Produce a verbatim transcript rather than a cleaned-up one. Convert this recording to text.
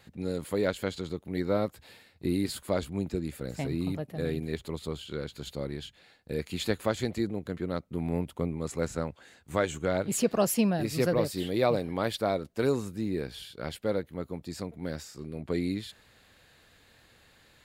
foi às festas da comunidade e isso que faz muita diferença. Sim, e a Inês trouxe estas histórias, que isto é que faz sentido num campeonato do mundo, quando uma seleção vai jogar e se aproxima, e se aproxima. E além de mais estar treze dias à espera que uma competição comece num país,